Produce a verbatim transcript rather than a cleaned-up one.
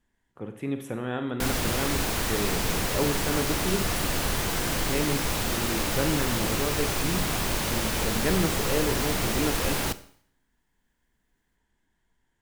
فكرتيني بثانوية عامة، إن أنا في ثانوية عامة كنت كانت أول سنة دخلت. كانت بالنسبة لنا الموضوع ده جديد. كان كان جالنا سؤال والله كان جالنا سؤال